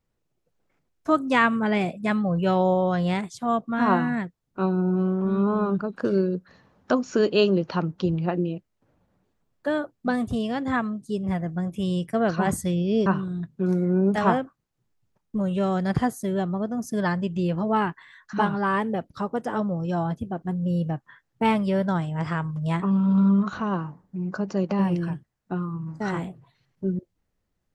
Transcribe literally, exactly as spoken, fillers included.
พวกยำอะไรยำหมูยออย่างเงี้ยชอบมาค่ะกอ๋ออืก็มคือต้องซื้อเองหรือทำกินคะอันเนี่ยก็บางทีก็ทำกินค่ะแต่บางทีก็แบบค่ะว่าซื้อค่ะอืมอืมค่ะแต่ว่าหมูยอนะถ้าซื้ออะมันก็ต้องซื้อร้านดีๆเพราะว่าบางร้าค่ะนแบบเขาก็จะเอาหมูยอที่แบบมันมีแบบแป้งเยอะหน่อยมาทำอย่างเงี้ยอ๋อค่ะอืมเข้าใจได้อืมค่ะอ๋อใช่ ค่ะอืม